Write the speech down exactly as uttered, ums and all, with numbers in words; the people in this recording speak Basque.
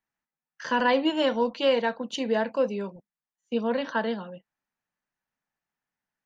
Jarraibide egokia erakutsi beharko diogu, zigorrik jarri gabe.